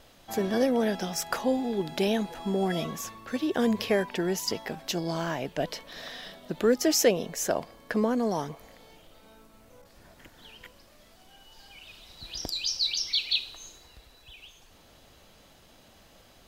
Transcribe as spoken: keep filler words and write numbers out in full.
It's another one of those cold, damp mornings. Pretty uncharacteristic of July, but the birds are singing, so come on along.